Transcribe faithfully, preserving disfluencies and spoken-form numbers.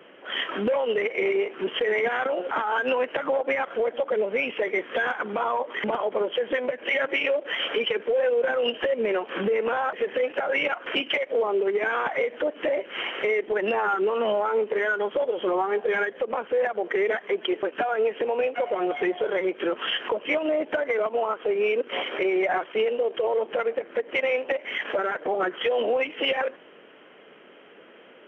donde eh, se negaron a darnos esta copia, puesto que nos dice que está bajo, bajo proceso investigativo y que puede durar un término de más de sesenta días y que cuando ya esto esté, eh, pues nada, no nos lo van a entregar a nosotros, se lo van a entregar a Héctor Maceda porque era el que estaba en ese momento cuando se hizo el registro. Cuestión esta que vamos a seguir eh, haciendo todos los trámites pertinentes para con acción judicial